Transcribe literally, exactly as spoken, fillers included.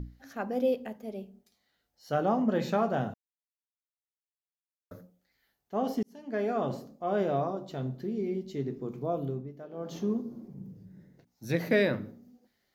خبر اترې. سلام رشاده. تاسو څنګه یاست؟ آیا چمتو یې چې د فوټبال لوبې ته لاړ شو؟ زه ښه یم.